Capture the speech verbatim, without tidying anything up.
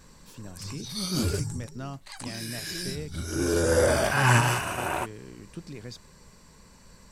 financier. On sait que maintenant, il y a un aspect qui touche euh, toutes les responsabilités.